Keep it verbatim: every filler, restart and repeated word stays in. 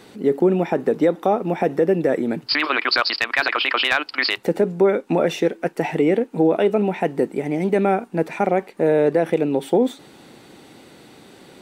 يكون محدد، يبقى محددا دائما. تتبع مؤشر التحرير هو أيضا محدد، يعني عندما نتحرك داخل النصوص